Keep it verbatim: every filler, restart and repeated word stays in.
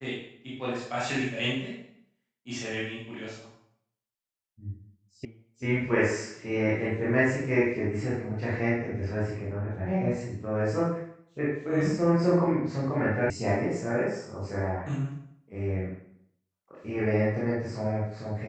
tipo de espacio diferente y se ve bien curioso. Sí, pues eh, el tema ese que, que dices que mucha gente empezó a decir que no le parece y todo eso, eh, pues Ujú, son, son, com- son comentarios iniciales, ¿sabes? O sea, ujú, eh, y evidentemente son, son